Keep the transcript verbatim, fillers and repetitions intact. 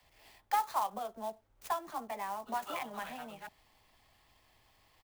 ก็ขอเบิกงบซ่อมคอมไปแล้วบอสไม่อนุมัติให้เนี่ย